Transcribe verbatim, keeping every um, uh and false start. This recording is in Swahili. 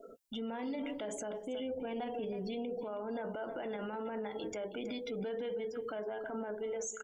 Jumanne tutasafiri kwenda kijijini kuwaona baba na mama na itabidi tubebe vitu kadhaa kama vile